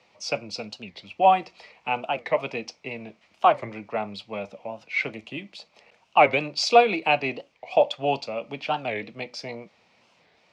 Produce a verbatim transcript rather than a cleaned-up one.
seven centimeters wide, and I covered it in five hundred grams worth of sugar cubes. I then slowly added hot water, which I made mixing